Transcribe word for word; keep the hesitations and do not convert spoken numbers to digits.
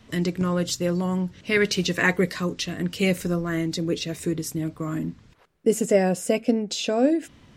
and acknowledge their long heritage of agriculture and care for the land in which our food is now grown. This is our second show.